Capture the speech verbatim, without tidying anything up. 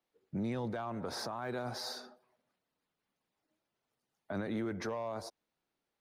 kneel down beside us, and that you would draw us